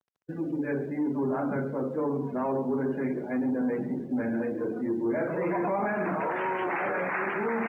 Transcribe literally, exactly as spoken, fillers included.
Besuchen der Team so Landtagsstation Klaus Wodacek, einen der mächtigsten Männer in der C S U. Herzlich willkommen!